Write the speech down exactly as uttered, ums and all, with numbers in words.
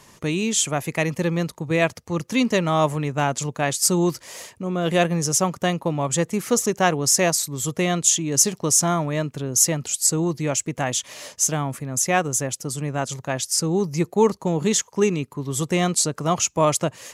O país vai ficar inteiramente coberto por trinta e nove unidades locais de saúde, numa reorganização que tem como objetivo facilitar o acesso dos utentes e a circulação entre centros de saúde e hospitais. Serão financiadas estas unidades locais de saúde de acordo com o risco clínico dos utentes a que dão resposta